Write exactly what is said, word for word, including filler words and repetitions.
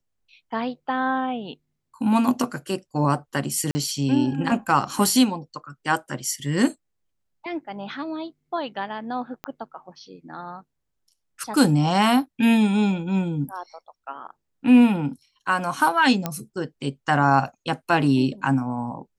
大体、小物とか結構あったりするし、なうんうん。んか欲しいものとかってあったりする？なんかね、ハワイっぽい柄の服とか欲しいな。シャツ服とか、ね。うんうんうん。スカートとか。うん。あの、ハワイの服って言ったら、やっぱり、うん。あの、